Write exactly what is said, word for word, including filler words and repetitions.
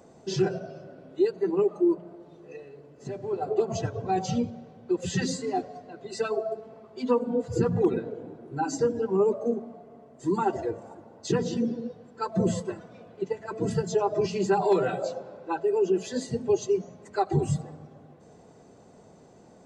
że w jednym roku cebula dobrze płaci, to wszyscy, jak napisał, idą w cebulę. W następnym roku w marchew, w trzecim w kapustę. I tę kapustę trzeba później zaorać, dlatego że wszyscy poszli w kapustę.